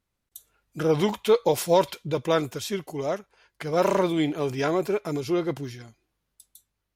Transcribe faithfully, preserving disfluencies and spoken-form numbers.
Reducte o fort de planta circular que va reduint el diàmetre a mesura que puja.